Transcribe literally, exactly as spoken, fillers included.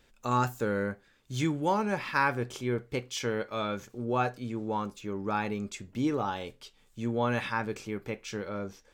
author, you want to have a clear picture of what you want your writing to be like. You want to have a clear picture of